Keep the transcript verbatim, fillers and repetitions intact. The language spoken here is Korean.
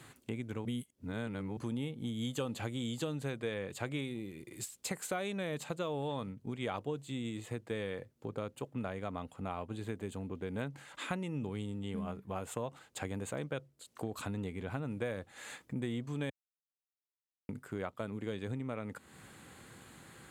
얘기 들어보면 뭐 분이 이 이전 자기 이전 세대 자기 책 사인회에 찾아온 우리 아버지 세대보다 조금 나이가 많거나 아버지 세대 정도 되는 한인 노인이 음. 와, 와서 자기한테 사인 받고 가는 얘기를 하는데 근데 이분의 그 약간 우리가 이제 흔히 말하는